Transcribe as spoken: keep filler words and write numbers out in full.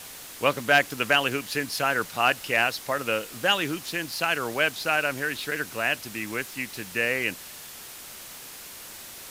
Welcome back to the Valley Hoops Insider Podcast, part of the Valley Hoops Insider website. I'm Harry Schrader, glad to be with you today. And